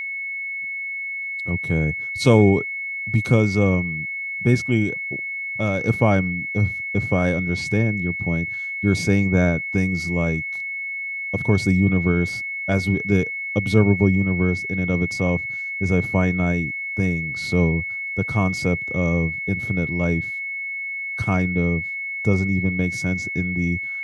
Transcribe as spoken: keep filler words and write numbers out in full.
Okay. So because um basically uh if I'm if if I understand your point, you're saying that things like, of course, the universe as we, the observable universe in and of itself is a finite thing. So the concept of infinite life kind of doesn't even make sense in the